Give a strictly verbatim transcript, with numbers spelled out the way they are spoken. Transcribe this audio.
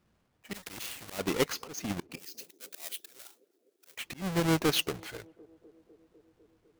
Typisch war die expressive Gestik der Darsteller, ein Stilmittel des Stummfilms.